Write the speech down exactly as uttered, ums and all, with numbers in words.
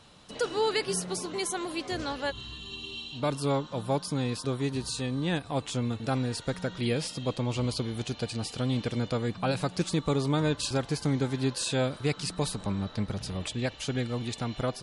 To było w jakiś sposób niesamowite, nowe. Bardzo owocne jest dowiedzieć się nie o czym dany spektakl jest, bo to możemy sobie wyczytać na stronie internetowej, ale faktycznie porozmawiać z artystą i dowiedzieć się, w jaki sposób on nad tym pracował, czyli jak przebiegał gdzieś tam proces.